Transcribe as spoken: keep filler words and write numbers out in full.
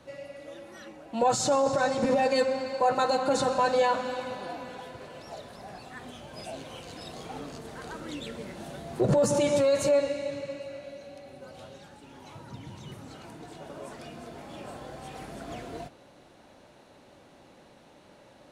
মৎস্য ও প্রাণী বিভাগের কর্মাধ্যক্ষ সম্মানীয় উপস্থিত রয়েছেন